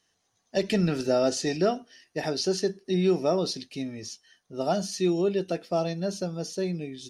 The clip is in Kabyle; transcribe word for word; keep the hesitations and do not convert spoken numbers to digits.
Akken nebda asileɣ, yeḥbes-as i Yuba uselkim-is, dɣa nsiwel i Ṭakfarinas amasay n ugezdu.